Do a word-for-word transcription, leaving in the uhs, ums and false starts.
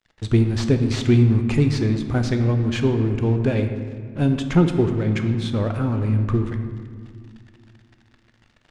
There's been a steady stream of cases passing along the shore route all day, and transport arrangements are hourly improving.